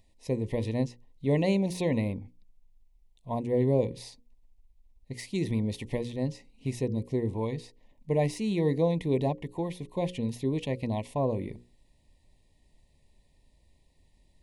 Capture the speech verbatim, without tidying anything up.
said the President. "Your name and surname." Andre rose. "Excuse me, Mister President," he said in a clear voice, "but I see you are going to adopt a course of questions through which I cannot follow you."